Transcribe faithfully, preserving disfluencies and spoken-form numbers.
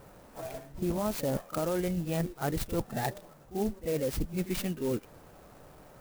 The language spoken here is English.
He was a Carolingian aristocrat who played a significant role